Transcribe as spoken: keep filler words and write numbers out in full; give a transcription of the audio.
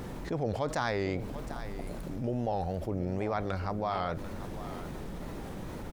คือผมเข้าใจมุมมองของคุณวิวัฒน์นะครับว่า